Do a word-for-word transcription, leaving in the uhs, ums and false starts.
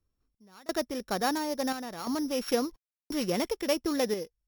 நாடகத்தில் கதாநாயகனான ராமன் வேஷம் இன்று எனக்கு கிடைத்துள்ளது.